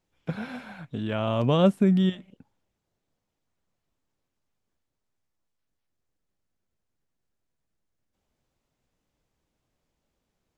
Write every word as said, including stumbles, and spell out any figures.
やばすぎ。